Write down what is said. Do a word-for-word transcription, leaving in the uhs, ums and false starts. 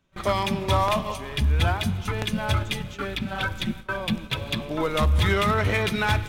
Congo, dreadlock, dreadnoughty, dreadnoughty Congo. Well, up your head, not